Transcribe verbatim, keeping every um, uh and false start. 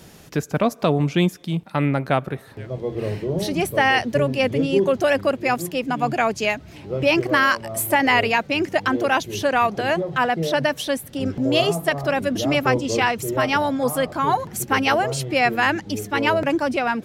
To jest starosta Łomżyński, Anna Gabrych. trzydzieste drugie Dni Kultury Kurpiowskiej w Nowogrodzie. Piękna sceneria, piękny anturaż przyrody, ale przede wszystkim miejsce, które wybrzmiewa dzisiaj wspaniałą muzyką, wspaniałym śpiewem i wspaniałym rękodziełem.